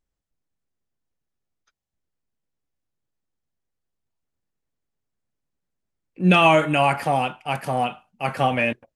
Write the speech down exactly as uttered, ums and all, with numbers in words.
No, no, I can't. I can't. I can't, man.